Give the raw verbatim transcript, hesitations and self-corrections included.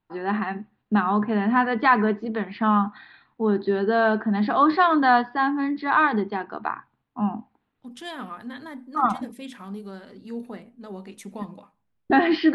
我觉得还蛮 OK 的，它的价格基本上我觉得可能是欧尚的三分之二的价格吧。嗯哦，这样啊，那那那真的非常那个优惠，那我给去逛逛。但是的，